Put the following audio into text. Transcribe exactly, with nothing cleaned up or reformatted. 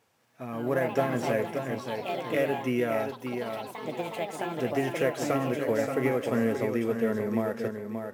Uh, what I've done is I've, I've added the uh, the uh, the Digitrack sound recorder. I forget which one it is. I'll leave it there in the remarks.